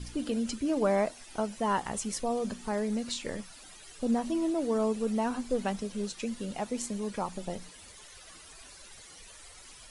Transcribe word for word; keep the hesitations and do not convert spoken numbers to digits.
beginning to be aware of that as he swallowed the fiery mixture, but nothing in the world would now have prevented his drinking every single drop of it.